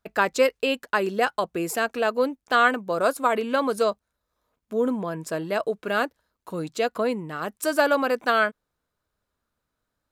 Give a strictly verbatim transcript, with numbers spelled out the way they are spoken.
काचेर एक आयिल्ल्या अपेसाक लागून ताण बरोच वाडिल्लो म्हजो, पूण मनसल्ल्या उपरांत खंयचे खंय नाच्च जालो मरे ताण.